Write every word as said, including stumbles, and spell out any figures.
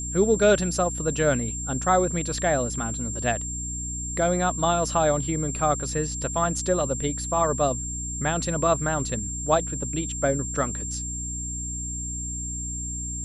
Who will gird himself for the journey, and try with me to scale this mountain of the dead? Going up miles high on human carcasses, to find still other peaks far above, mountain above mountain, white with the bleached bone of drunkards.